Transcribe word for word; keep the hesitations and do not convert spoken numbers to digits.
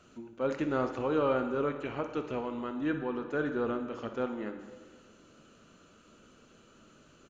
بلکه نسل‌های آینده را که حتی توانمندی بالاتری دارند به خطر می‌اندازد.